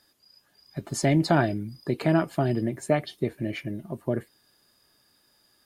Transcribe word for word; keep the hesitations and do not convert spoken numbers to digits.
At the same time, they cannot find an exact definition of what a